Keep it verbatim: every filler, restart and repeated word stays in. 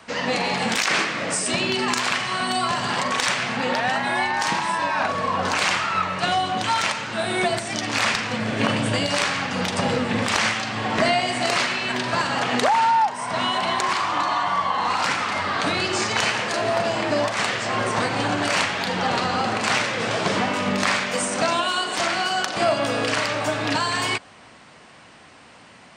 See how don't underestimate the things that I would do. There's a fire starting in my heart, reaching the river, just bringing me the dark. The scars of your remind